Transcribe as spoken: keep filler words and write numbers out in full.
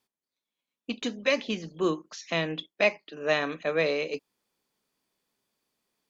He took back his books and packed them away again.